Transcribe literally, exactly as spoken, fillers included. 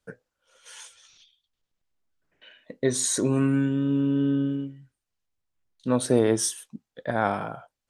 Es un, no sé, es, ah,